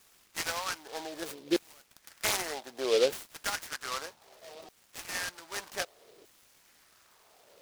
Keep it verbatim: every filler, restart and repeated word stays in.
you know, and, and they just didn't want anything to do with it. The ducks were doing it, and the wind kept